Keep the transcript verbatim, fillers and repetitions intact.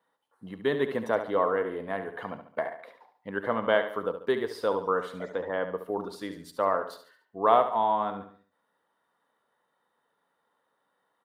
You've been to Kentucky already, and now you're coming back. And you're coming back for the biggest celebration that they have before the season starts, right on